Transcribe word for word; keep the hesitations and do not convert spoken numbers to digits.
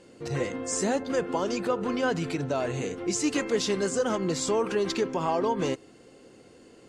है। सेहत में पानी का बुनियादी किरदार है। इसी के पेश नजर हमने सोल्ट रेंज के पहाड़ों में